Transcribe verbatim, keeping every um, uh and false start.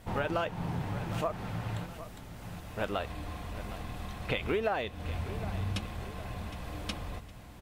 Red light. Fuck. Red light. Okay, green light.